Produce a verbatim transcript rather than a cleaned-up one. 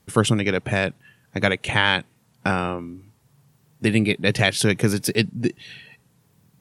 the first one to get a pet. I got a cat. Um, they didn't get attached to it because it's it.